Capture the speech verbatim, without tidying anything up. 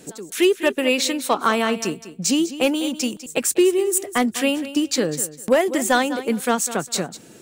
Free preparation for I I T, J E E T, experienced and trained teachers, well-designed infrastructure.